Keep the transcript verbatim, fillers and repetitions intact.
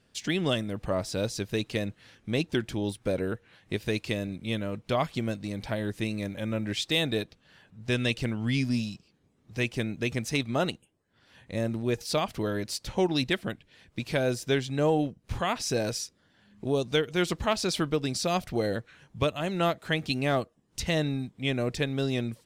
streamline their process, if they can make their tools better, if they can, you know, document the entire thing and, and understand it, then they can really, they can, they can save money. And with software, it's totally different because there's no process. Well, there, there's a process for building software, but I'm not cranking out ten, you know, ten million